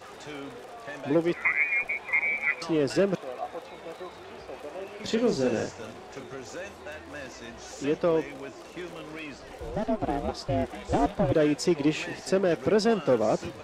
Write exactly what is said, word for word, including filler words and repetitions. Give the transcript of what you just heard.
mluwi zem přirozené. Je to odpovídající, když chceme prezentovat